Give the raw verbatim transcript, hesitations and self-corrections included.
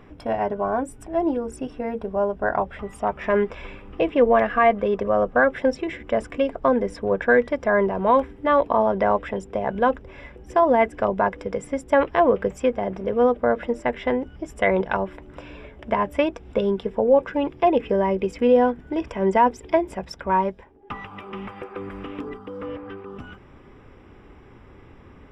to advanced, and you'll see here developer options section. If you want to hide the developer options, you should just click on the switcher to turn them off. Now all of the options, they are blocked. So let's go back to the system, and we could see that the developer options section is turned off. That's it. Thank you for watching, and if you like this video, leave thumbs up and subscribe.